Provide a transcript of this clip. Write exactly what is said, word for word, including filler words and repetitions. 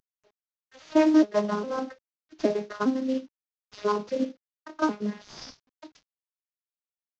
economi, tlodi, hanes.